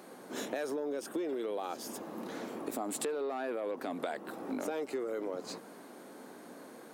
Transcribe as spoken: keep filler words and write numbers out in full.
as long as Queen will last. If I'm still alive, I will come back. You know? Thank you very much.